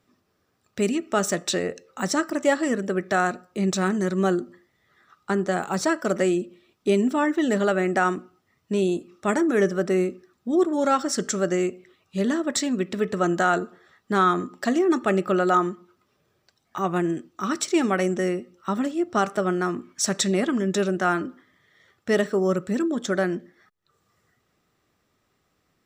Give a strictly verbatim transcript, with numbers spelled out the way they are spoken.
பெரியப்பா சற்று அஜாக்கிரதையாக இருந்து விட்டார் என்றான் நிர்மல். அந்த அஜாக்கிரதை என் வாழ்வில் நிகழ வேண்டாம். நீ படம் எழுதுவது, ஊர் ஊராக சுற்றுவது எல்லாவற்றையும் விட்டுவிட்டு வந்தால் நாம் கல்யாணம் பண்ணிக்கொள்ளலாம். அவன் ஆச்சரியமடைந்து அவளையே பார்த்த வண்ணம் சற்று நேரம் நின்றிருந்தான். பிறகு ஒரு பெருமூச்சுடன்,